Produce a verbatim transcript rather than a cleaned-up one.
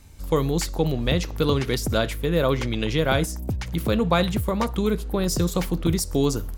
Formou-se como médico pela Universidade Federal de Minas Gerais e foi no baile de formatura que conheceu sua futura esposa,